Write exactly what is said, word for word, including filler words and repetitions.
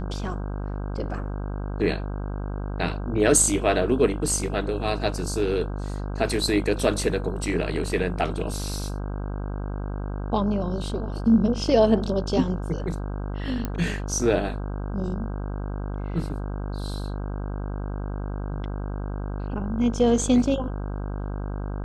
票，对吧？对呀、啊，啊，你要喜欢的，如果你不喜欢的话，它只是它就是一个赚钱的工具了。有些人当做黄牛鼠，是有很多这样子。是啊，嗯，好，那就先这样。